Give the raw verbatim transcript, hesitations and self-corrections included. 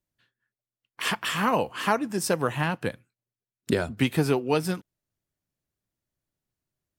H- how? How did this ever happen? Yeah. Because it wasn't